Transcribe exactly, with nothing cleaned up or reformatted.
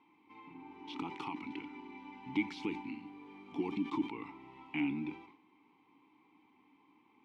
Scott Carpenter, Dig Slayton, Gordon Cooper, and